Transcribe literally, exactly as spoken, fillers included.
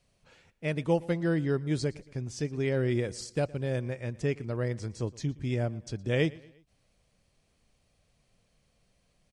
Andy Goldfinger, your music consigliere, is stepping in and taking the reins until two p.m. today.